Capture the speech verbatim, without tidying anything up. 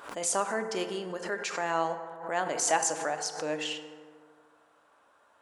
They saw her digging with her trowel round a sassafras bush.